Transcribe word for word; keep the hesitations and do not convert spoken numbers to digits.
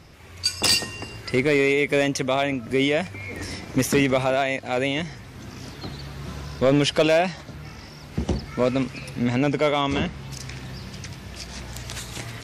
ठीक है, ये एक रेंच बाहर गई है, मिस्त्री बाहर आए आ रहे हैं। बहुत मुश्किल है, बहुत मेहनत का काम है।